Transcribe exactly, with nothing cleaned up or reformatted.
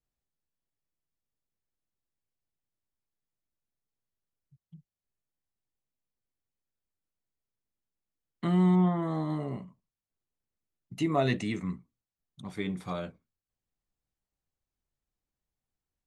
Mm, Die Malediven, auf jeden Fall.